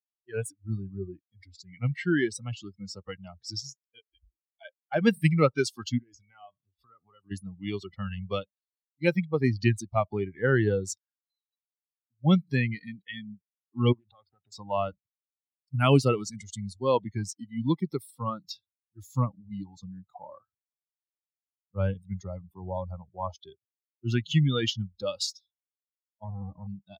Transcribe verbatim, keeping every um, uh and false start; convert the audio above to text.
Yeah, that's really, really interesting. And I'm curious. I'm actually looking this up right now because this is. I, I've been thinking about this for two days and now, for whatever reason, the wheels are turning. But you got to think about these densely populated areas. One thing, and, and Rogan talks about this a lot, and I always thought it was interesting as well, because if you look at the front, your front wheels on your car, right? If you've been driving for a while and haven't washed it, there's accumulation of dust on on